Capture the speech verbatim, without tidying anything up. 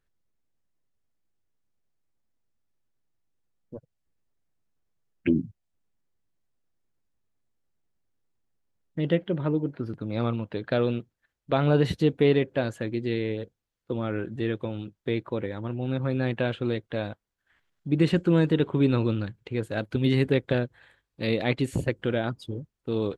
এটা একটা ভালো করতেছো তুমি আমার মতে, কারণ বাংলাদেশে যে পে রেটটা আছে আর কি, যে তোমার যেরকম পে করে, আমার মনে হয় না এটা আসলে একটা বিদেশের তুলনায় তো এটা খুবই নগণ্য। ঠিক আছে, আর তুমি যেহেতু একটা আইটি সেক্টরে আছো, তো